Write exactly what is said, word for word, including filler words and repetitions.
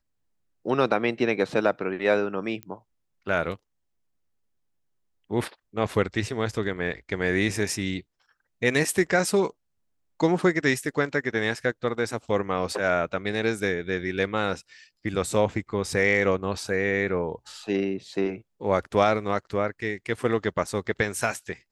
uno también tiene que ser la prioridad de uno mismo. Claro. Uf, no, fuertísimo esto que me, que me dices. Y en este caso, ¿cómo fue que te diste cuenta que tenías que actuar de esa forma? O sea, también eres de, de dilemas filosóficos, ser o no ser, o, Sí, sí. o actuar, no actuar. ¿Qué, qué fue lo que pasó? ¿Qué pensaste?